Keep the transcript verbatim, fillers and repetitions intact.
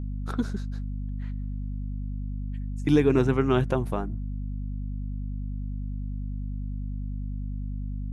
Sí le conoce, pero no es tan fan.